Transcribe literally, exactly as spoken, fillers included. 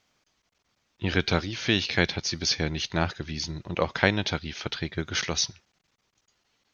Ihre Tariffähigkeit hat sie bisher nicht nachgewiesen und auch keine Tarifverträge geschlossen.